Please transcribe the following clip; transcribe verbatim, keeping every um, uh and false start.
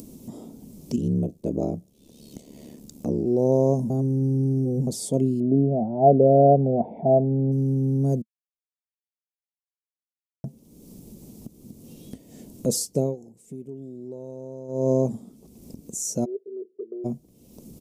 तीन मरतबा अल्लाहुम्मा सल्ली अला मुहम्मद। अस्तगफिरुल्लाह सात मरतबा